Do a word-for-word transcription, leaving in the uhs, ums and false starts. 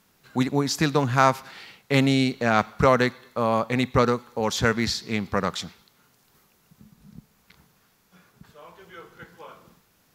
We, we still don't have any uh, product, uh, any product or service in production.